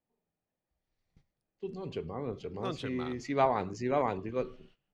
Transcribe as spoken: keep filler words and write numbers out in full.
Non c'è male, non c'è male, non si, c'è male. Si va avanti, si va avanti.